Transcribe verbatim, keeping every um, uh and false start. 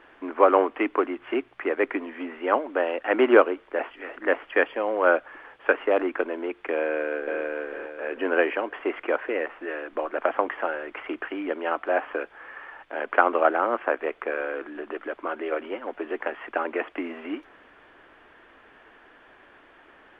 une volonté politique, puis avec une vision, ben améliorer la, la situation euh, sociale et économique euh, d'une région. Puis c'est ce qu'il a fait. Euh, bon, de la façon qu'il s'est pris, il a mis en place euh, un plan de relance avec euh, le développement de l'éolien. On peut dire que c'est en Gaspésie.